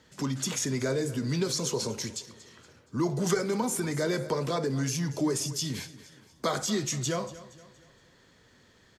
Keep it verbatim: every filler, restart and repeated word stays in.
Politique sénégalaise de mille neuf cent soixante-huit. Le gouvernement sénégalais prendra des mesures coercitives. Parti étudiant,